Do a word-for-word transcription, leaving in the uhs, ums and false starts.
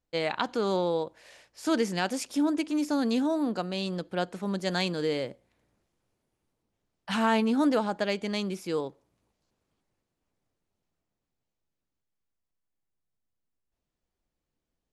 で、あと、そうですね。私基本的にその日本がメインのプラットフォームじゃないので、はい、日本では働いてないんですよ。